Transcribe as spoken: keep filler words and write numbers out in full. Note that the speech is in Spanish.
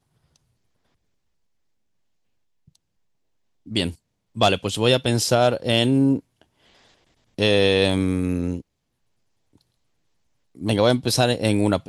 Bien. Vale, pues voy a pensar en... em, venga, voy a empezar en una,